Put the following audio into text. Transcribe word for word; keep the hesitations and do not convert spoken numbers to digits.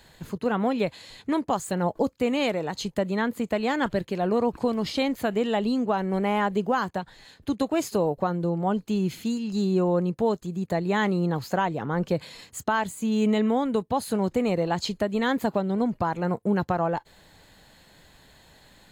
futura moglie non possano ottenere la cittadinanza italiana perché la loro conoscenza della lingua non è adeguata. Tutto questo quando molti figli o nipoti di italiani in Australia, ma anche sparsi nel mondo, possono ottenere la cittadinanza quando non parlano una parola